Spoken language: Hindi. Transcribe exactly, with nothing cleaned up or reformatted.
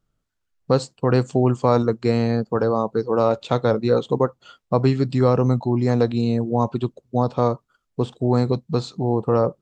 बस थोड़े फूल फाल लग गए हैं, थोड़े वहां पे थोड़ा अच्छा कर दिया उसको, बट अभी भी दीवारों में गोलियां लगी हैं। वहां पे जो कुआं था, उस कुएं को बस वो थोड़ा